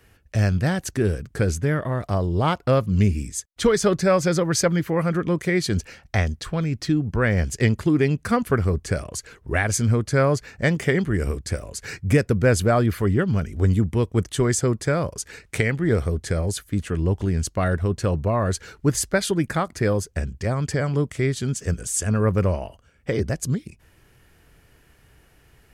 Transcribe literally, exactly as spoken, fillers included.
And that's good, because there are a lot of me's. Choice Hotels has over seventy-four hundred locations and twenty-two brands, including Comfort Hotels, Radisson Hotels, and Cambria Hotels. Get the best value for your money when you book with Choice Hotels. Cambria Hotels feature locally inspired hotel bars with specialty cocktails and downtown locations in the center of it all. Hey, that's me.